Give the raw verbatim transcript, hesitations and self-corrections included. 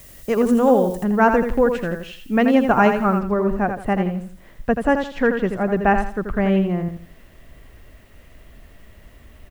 It was an old and rather poor church. Many of the icons were without settings, but such churches are the best for praying in.